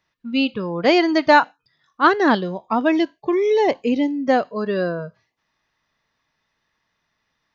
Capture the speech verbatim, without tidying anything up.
வீட்டோட இருந்துட்டா. ஆனாலும் அவளுக்குள்ள இருந்த ஒரு